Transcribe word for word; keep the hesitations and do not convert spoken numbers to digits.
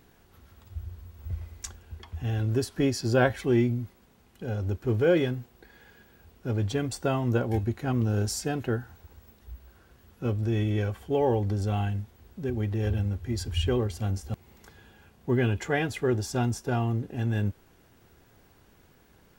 And this piece is actually uh, the pavilion of a gemstone that will become the center of the uh, floral design that we did in the piece of Schiller sunstone. We're going to transfer the sunstone and then